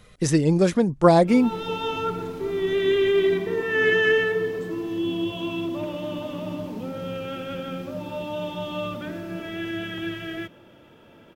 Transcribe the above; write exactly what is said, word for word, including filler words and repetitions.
Is the Englishman bragging?